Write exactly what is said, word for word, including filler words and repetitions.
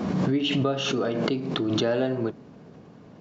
Which bus should I take to Jalan Mendaki?